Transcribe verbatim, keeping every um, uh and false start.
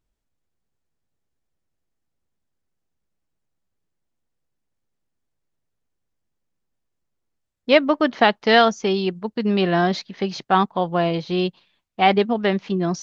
Il y a beaucoup de facteurs, c'est beaucoup de mélange qui fait que je n'ai pas encore voyagé. Il y a des problèmes financiers.